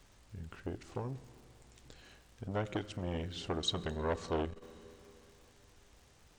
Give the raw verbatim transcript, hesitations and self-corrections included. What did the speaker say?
and create form. And that gives me sort of something roughly